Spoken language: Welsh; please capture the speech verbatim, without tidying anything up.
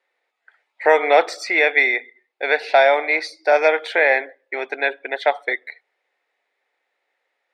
Rhyngot ti a fi, efallai awn ni eistedd ar y trên i fod yn erbyn y traffig.